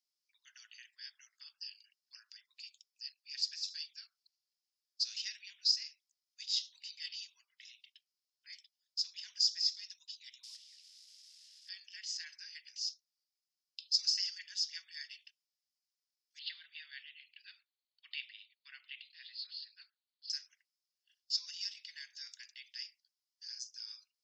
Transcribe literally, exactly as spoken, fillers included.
looker dot helpmap dot com, then followed by booking. Then we are specifying the, so here we have to say which booking I D you want to delete it, right? So we have to specify the booking I D over here. And let's add the headers. So same headers we have to add it, whichever we have added into the put A P I for updating the resource in the server. So here you can add the content type as the